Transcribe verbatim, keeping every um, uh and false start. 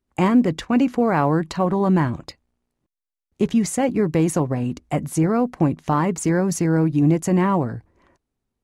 and the twenty-four hour total amount. If you set your basal rate at zero point five zero zero units an hour,